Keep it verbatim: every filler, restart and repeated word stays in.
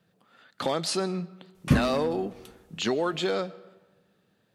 Clemson, no. Georgia,